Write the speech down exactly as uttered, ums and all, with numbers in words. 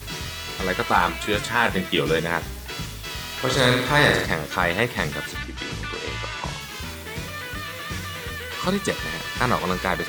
อะไรก็ตามเชื้อชาติเป็นเกี่ยวเลยนะครับเพราะฉะนั้นถ้าอยากจะแข่งใครให้แข่งกับสถิติของตัวเองก็พอข้อที่เจ็ดนะฮะการออกกำลังกายเป็น